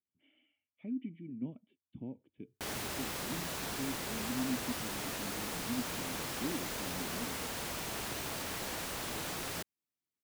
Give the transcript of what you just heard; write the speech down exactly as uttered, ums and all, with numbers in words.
How did you not talk to...